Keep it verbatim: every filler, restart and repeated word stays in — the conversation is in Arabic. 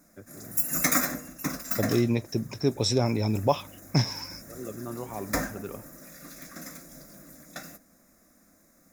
طب ايه، نكتب نكتب قصيدة عن عن البحر؟ يلا بينا نروح على البحر دلوقتي.